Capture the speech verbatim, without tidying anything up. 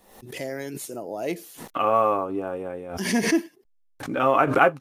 parents and a life. Oh yeah, yeah, yeah. No, I've I've